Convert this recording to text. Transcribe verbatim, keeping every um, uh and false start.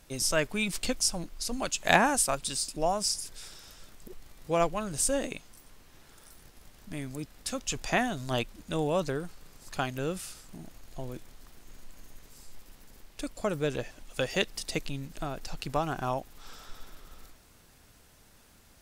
It's like we've kicked so, so much ass, I've just lost what I wanted to say. I mean, we took Japan like no other, kind of. Oh, we took quite a bit of a hit to taking uh, Tachibana out.